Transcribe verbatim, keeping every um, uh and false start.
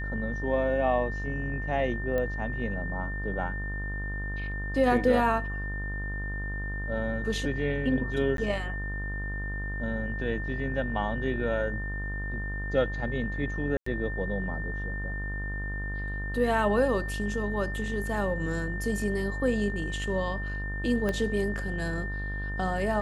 可能说要新开一个产品了嘛，对吧？对啊，这个，对啊，嗯，不是最近英国这就是，边。嗯，对，最近在忙这个叫产品推出的这个活动嘛，都是在。对啊，我有听说过，就是在我们最近那个会议里说，英国这边可能，呃，要